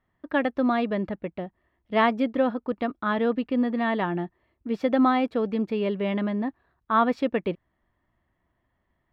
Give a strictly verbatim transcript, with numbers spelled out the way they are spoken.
കടത്തുമായി ബന്ധപ്പെട്ട് രാജ്യദ്രോഹക്കുറ്റം ആരോപിക്കുന്നതിനാലാണ് വിശദമായ ചോദ്യം ചെയ്യൽ വേണമെന്ന് ആവശ്യപ്പെട്ടിരുന്നത്.